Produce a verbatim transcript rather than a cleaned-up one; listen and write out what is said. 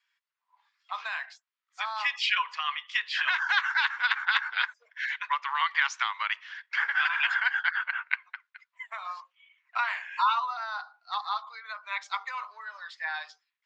I'm next. It's a um, kid show, Tommy. Kid show. Brought the wrong guest on, buddy. um, all right, I'll uh, I'll, I'll clean it up next. I'm going Oilers, guys.